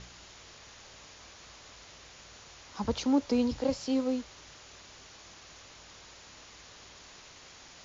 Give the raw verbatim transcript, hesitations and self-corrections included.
а почему ты некрасивый